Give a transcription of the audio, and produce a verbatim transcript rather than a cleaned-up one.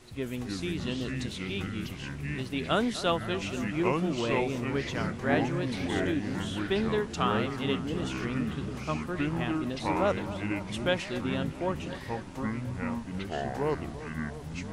Giving season at Tuskegee is the unselfish and beautiful way in which our graduates and students spend their time in administering to the comfort and happiness of others, especially the unfortunate.